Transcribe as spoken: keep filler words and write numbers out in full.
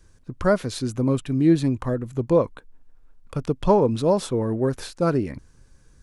The preface is the most amusing part of the book, but the poems also are worth studying.